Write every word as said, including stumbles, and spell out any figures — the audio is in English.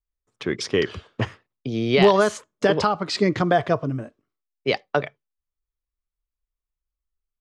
to escape. Yes. Well, that's, that well, topic's going to come back up in a minute. Yeah. Okay.